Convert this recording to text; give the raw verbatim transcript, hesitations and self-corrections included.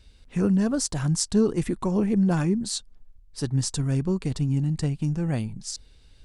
"He'll never stand still if you call him names," said Mister Rabel, getting in and taking the reins.